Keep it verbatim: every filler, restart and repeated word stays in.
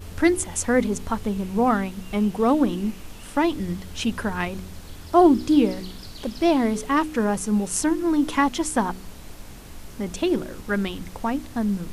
Princess heard his puffing and roaring, and growing frightened, she cried, "Oh dear, the bear is after us and will certainly catch us up." The tailor remained quite unmoved.